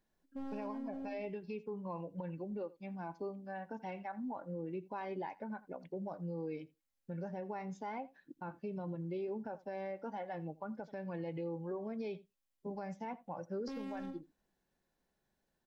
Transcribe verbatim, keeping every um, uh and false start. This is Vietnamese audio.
Ra quán cà phê đôi khi Phương ngồi một mình cũng được, nhưng mà Phương à, có thể ngắm mọi người đi qua đi lại các hoạt động của mọi người, mình có thể quan sát. Hoặc khi mà mình đi uống cà phê có thể là một quán cà phê ngoài lề đường luôn á Nhi, Phương quan sát mọi thứ xung quanh.